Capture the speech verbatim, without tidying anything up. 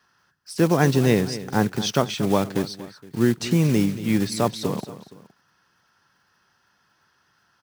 Civil engineers and construction workers routinely view the subsoil